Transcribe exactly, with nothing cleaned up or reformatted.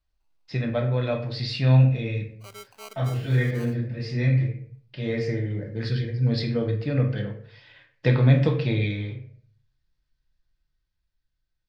Sin embargo, la oposición eh, acusó directamente al presidente, que es el del socialismo del siglo veintiuno, pero te comento que